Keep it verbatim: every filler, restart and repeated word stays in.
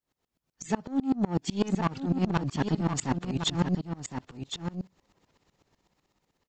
زبان مادی مردم منطقه آذربایجان